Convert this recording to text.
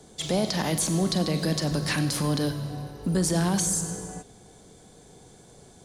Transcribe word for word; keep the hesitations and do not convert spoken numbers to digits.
später als Mutter der Götter bekannt wurde, besaß